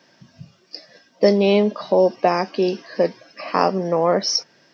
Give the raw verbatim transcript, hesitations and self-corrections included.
The name "Coldbackie" could have Norse